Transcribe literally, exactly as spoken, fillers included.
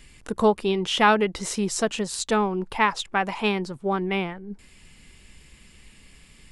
The Colchians shouted to see such a stone cast by the hands of one man.